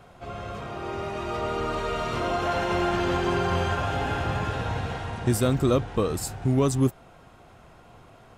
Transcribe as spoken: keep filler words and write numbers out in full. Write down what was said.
His uncle Abbas, who was with